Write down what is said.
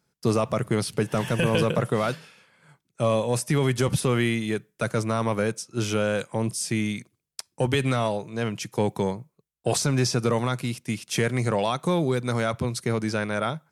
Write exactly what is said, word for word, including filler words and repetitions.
to zaparkujem späť tam, kam to mám zaparkovať. O Steveovi Jobsovi je taká známa vec, že on si objednal, neviem či koľko, osemdesiat rovnakých tých čiernych rolákov u jedného japonského dizajnera